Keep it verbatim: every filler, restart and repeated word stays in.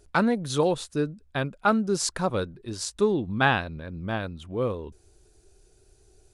Unexhausted and undiscovered is still man and man's world.